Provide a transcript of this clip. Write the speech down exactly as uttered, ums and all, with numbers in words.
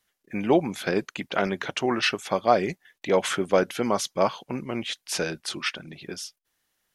In Lobenfeld gibt eine katholische Pfarrei, die auch für Waldwimmersbach und Mönchzell zuständig ist.